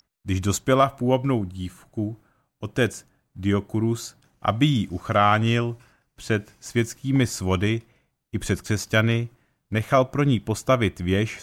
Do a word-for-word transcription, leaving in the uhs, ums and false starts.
Když dospěla v půvabnou dívku, otec Diokurus, aby ji uchránil před světskými svody i před křesťany, nechal pro ní postavit věž